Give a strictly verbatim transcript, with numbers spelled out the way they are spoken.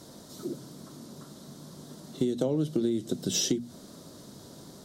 He had always believed that the sheep